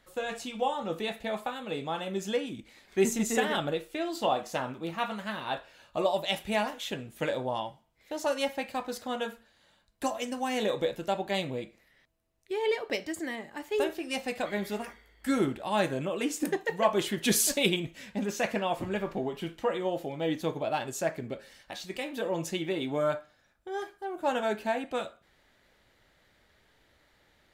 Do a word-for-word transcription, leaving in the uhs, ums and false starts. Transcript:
thirty-one of the F P L family. My name is Lee. This is Sam, and it feels like, Sam, that we haven't had a lot of F P L action for a little while. It feels like the F A Cup has kind of got in the way a little bit of the double game week. Yeah, a little bit, doesn't it? I think. I don't think the F A Cup games were that good either, not least the rubbish we've just seen in the second half from Liverpool, which was pretty awful. We'll maybe talk about that in a second. But actually, the games that were on T V were, eh, they were kind of okay, but